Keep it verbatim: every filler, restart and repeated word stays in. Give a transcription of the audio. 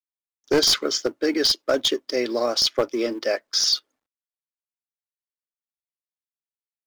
This was the biggest budget day loss for the index.